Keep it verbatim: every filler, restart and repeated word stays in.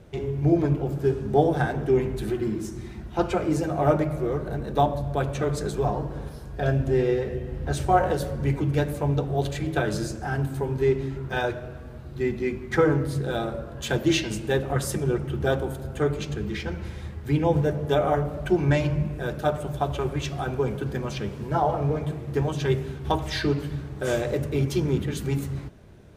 movement of the bow hand during the release. Hatra is an Arabic word and adopted by Turks as well. And uh, as far as we could get from the old treatises and from the uh, the, the current uh, traditions that are similar to that of the Turkish tradition, we know that there are two main uh, types of Hatra which I'm going to demonstrate. Now I'm going to demonstrate how to shoot uh, at eighteen meters with